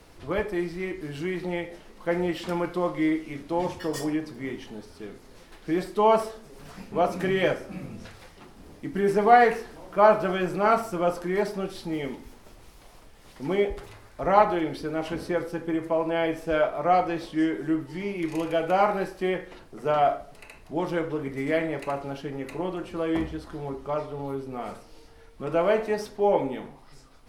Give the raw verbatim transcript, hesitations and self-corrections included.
В этой жизни в конечном итоге и то, что будет в вечности. Христос воскрес и призывает каждого из нас воскреснуть с Ним. Мы радуемся, наше сердце переполняется радостью, любви и благодарности за Божие благодеяние по отношению к роду человеческому и к каждому из нас. Но давайте вспомним,